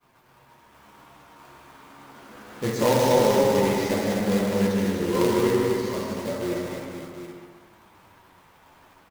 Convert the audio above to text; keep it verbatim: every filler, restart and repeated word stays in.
It's also the second language in the world, something that we